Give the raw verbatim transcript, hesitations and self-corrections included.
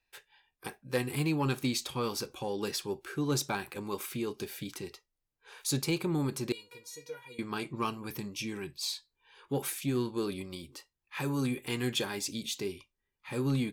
then any one of these toils that Paul lists will pull us back and we'll feel defeated. So take a moment today and consider how you might run with endurance. What fuel will you need? How will you energize each day? How will you